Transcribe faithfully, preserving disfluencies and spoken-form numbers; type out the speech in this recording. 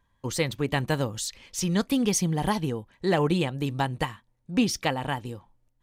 nou cents vuitanta-dos. Si no tinguéssim la ràdio, l'hauríem d'inventar. Visca la ràdio!